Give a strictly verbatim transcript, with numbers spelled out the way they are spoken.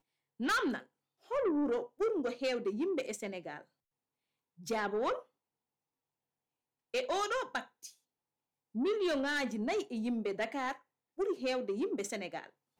namna hol wuro ɓurngo heewde yimɓe e Sénégal Jaabowol e oɗo ɓatti million ŋaaji nayi e yimɓe Dakar ɓuri heewde yimɓe Sénégal